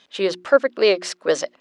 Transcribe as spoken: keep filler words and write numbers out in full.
She is perfectly exquisite.